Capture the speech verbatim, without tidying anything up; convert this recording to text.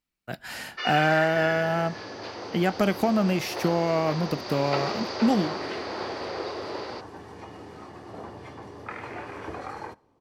Е, я переконаний, що, ну, тобто, ну,